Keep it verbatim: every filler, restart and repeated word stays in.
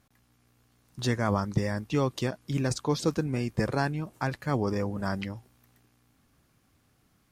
Llegaban de Antioquia y las costas del Mediterráneo al cabo de un año.